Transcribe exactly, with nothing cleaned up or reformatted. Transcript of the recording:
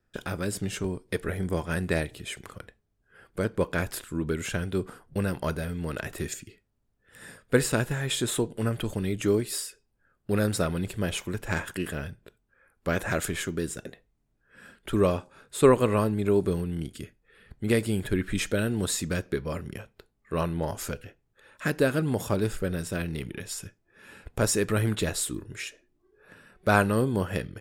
عوض میشه و ابراهیم واقعا درکش میکنه. باید با قتل روبرو شند و اونم آدم منعطفیه. ولی ساعت هشت صبح اونم تو خونه جویس، اونم زمانی که مشغول تحقیقند، باید حرفش رو بزنه. تو راه سراغ ران میره و به اون میگه میگه اگه اینطوری پیش برن مصیبت به بار میاد. ران موافقه، حداقل مخالف به نظر نمیرسه. پس ابراهیم جسور میشه. برنامه مهمه.